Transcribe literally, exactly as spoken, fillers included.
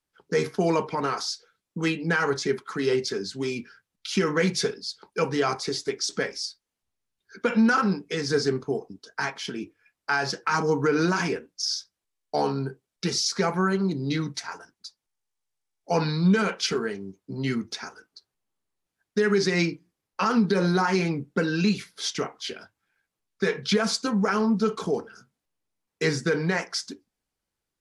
They fall upon us, we narrative creators, we curators of the artistic space. But none is as important, actually, as our reliance on discovering new talent, on nurturing new talent. There is an underlying belief structure that just around the corner is the next